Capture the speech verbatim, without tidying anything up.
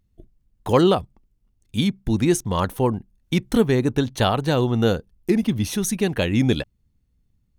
കൊള്ളാം! ഈ പുതിയ സ്മാർട്ട്ഫോൺ ഇത്ര വേഗത്തിൽ ചാർജ് ആവുമെന്ന് എനിക്ക് വിശ്വസിക്കാൻ കഴിയുന്നില്ല.